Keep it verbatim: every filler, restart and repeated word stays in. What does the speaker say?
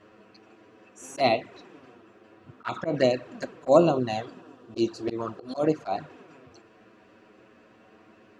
set. After that, the column name which we want to modify,